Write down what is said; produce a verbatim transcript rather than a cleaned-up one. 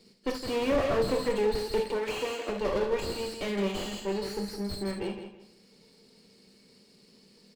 The studio also produced a portion of the overseas animation for the Simpsons movie.